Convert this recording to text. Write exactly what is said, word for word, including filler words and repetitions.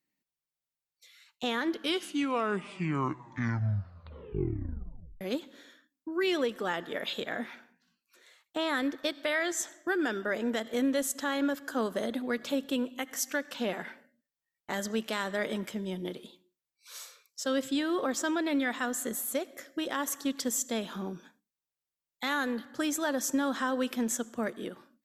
And if you are here in... really glad you're here. And it bears remembering that in this time of COVID, we're taking extra care as we gather in community. So if you or someone in your house is sick, we ask you to stay home. And please let us know how we can support you.